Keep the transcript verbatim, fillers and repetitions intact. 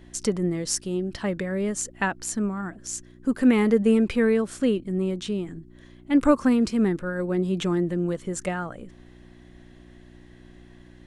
Stood in their scheme Tiberius Apsimarus, who commanded the imperial fleet in the Aegean, and proclaimed him emperor when he joined them with his galleys.